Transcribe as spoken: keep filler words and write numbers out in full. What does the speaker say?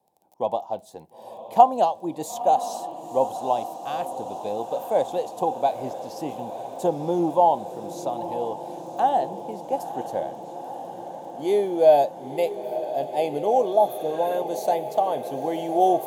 Robert Hudson. Coming up, we discuss Rob's life after the bill, but first let's talk about his decision to move on from Sunhill and his guest return. You, uh, Nick and Eamon all left around the same time, so were you all